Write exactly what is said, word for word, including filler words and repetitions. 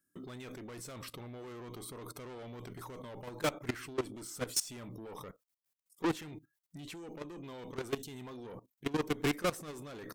планеты бойцам штурмовой роты сорок второго мотопехотного полка пришлось бы совсем плохо. Впрочем, ничего подобного произойти не могло. Пилоты прекрасно знали,